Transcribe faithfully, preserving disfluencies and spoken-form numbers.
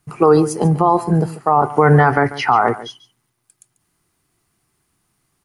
Employees involved in the fraud were never charged.